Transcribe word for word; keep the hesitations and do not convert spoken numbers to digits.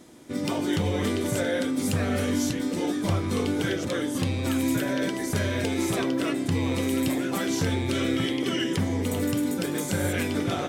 nove oito sete seis cinco quatro três dois um sete sete sete quatorze mais cento e vinte e um tenho sete da